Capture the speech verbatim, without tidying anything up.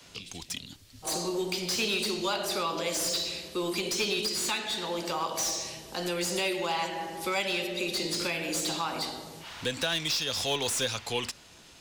dal Putin. So we will continue to work through our list, we will continue to sanction oligarchs, and there is nowhere for any of Putin's cronies to hide. בינתיים מי שיכול עושה הכל